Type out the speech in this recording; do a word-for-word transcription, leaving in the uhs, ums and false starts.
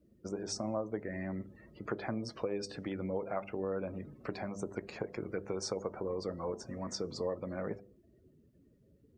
His son loves the game. He pretends plays to be the moat afterward, and he pretends that the that the sofa pillows are moats, and he wants to absorb them and everything.